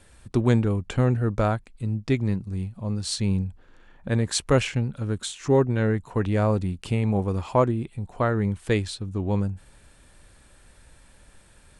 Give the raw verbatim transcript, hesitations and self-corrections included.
at the window turned her back indignantly on the scene. An expression of extraordinary cordiality came over the haughty, inquiring face of the woman.